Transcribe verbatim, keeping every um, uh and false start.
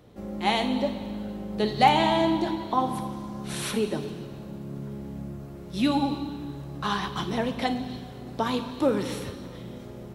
and the land of freedom. You are American by birth.